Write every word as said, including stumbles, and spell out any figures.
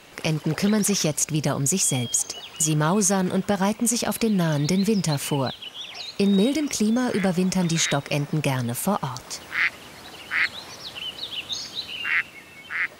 Enten kümmern sich jetzt wieder um sich selbst. Sie mausern und bereiten sich auf den nahenden Winter vor. In mildem Klima überwintern die Stockenten gerne vor Ort.